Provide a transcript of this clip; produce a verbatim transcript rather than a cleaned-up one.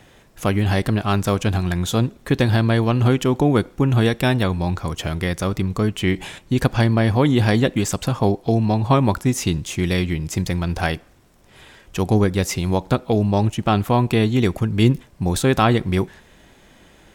法院喺今日晏晝進行聆訊，決定係咪允許祖高域搬去一間有網球場嘅酒店居住，以及係咪可以喺一月十七號澳網開幕之前處理完簽證問題。祖高域日前獲得澳網主辦方嘅醫療豁免，無需打疫苗。